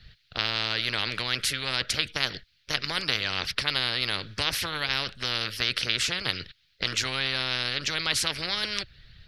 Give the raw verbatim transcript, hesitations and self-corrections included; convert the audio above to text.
uh, you know, I'm going to uh, take that that Monday off, kind of, you know, buffer out the vacation and enjoy uh, enjoy myself one